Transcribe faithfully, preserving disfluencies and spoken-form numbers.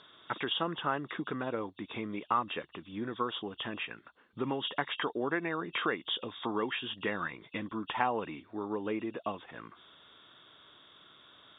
After some time, Cucumetto became the object of universal attention. The most extraordinary traits of ferocious daring and brutality were related of him.